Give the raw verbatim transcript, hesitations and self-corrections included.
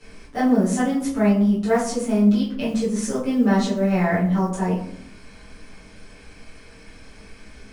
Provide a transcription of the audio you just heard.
Then with a sudden spring, he thrust his hand deep into the silken mesh of her hair and held tight.